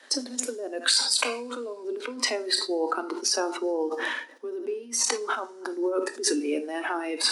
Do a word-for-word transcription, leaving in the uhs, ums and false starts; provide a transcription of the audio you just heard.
and little Lennox strolled along the little terraced walk under the south wall, where the bees still hummed and worked busily in their hives.